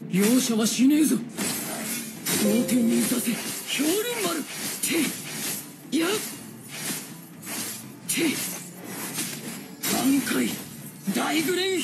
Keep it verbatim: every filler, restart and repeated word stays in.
容赦はしねえぞ。同点にさせ氷林丸てやって半壊大グレン